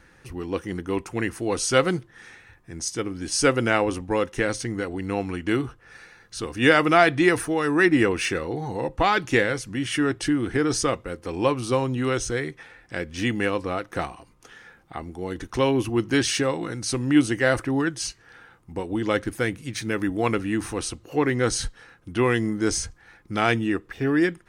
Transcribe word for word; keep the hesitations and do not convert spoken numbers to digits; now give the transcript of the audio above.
We're looking to go twenty-four seven instead of the seven hours of broadcasting that we normally do. So if you have an idea for a radio show or a podcast, be sure to hit us up at the love zone u s a at gmail dot com. I'm going to close with this show and some music afterwards, but we'd like to thank each and every one of you for supporting us during this nine-year period.